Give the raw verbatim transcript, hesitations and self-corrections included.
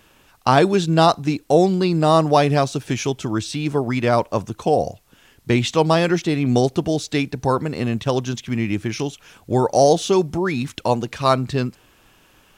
I was not the only non-White House official to receive a readout of the call. Based on my understanding, multiple State Department and intelligence community officials were also briefed on the content.